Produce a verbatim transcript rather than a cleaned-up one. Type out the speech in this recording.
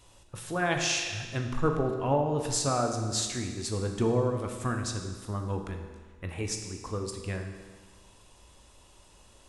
A flash empurpled all the facades in the street as though the door of a furnace had been flung open and hastily closed again.